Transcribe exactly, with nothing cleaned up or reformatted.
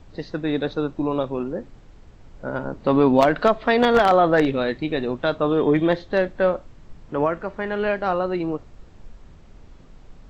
এর সাথে যেটার সাথে তুলনা করলে। আহ, তবে ওয়ার্ল্ড কাপ ফাইনালে আলাদাই হয়, ঠিক আছে ওটা, তবে ওই ম্যাচটা একটা ওয়ার্ল্ড কাপ ফাইনালে একটা আলাদা ইমোশন